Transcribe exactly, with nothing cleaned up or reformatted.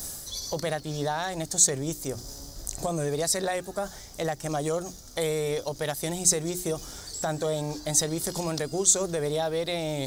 operatividad en estos servicios, cuando debería ser la época en la que mayor eh, operaciones y servicios, tanto en, en servicios como en recursos, debería haber en,